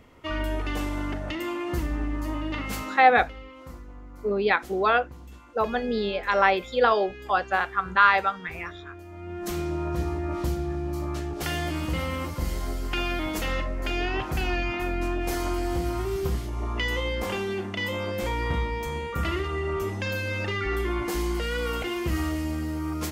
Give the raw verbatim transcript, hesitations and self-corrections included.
แค่แบบเอออยากรู้ว่าแล้วมันมีอะไรที่เราพอจะทำได้บ้างไหมอะคะ